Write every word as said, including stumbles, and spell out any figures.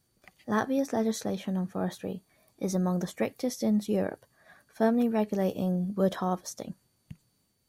Latvia's legislation on forestry is among the strictest in Europe, firmly regulating wood harvesting.